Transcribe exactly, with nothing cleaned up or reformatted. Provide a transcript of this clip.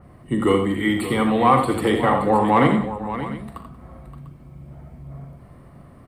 You go to the A T M a lot to take out more money.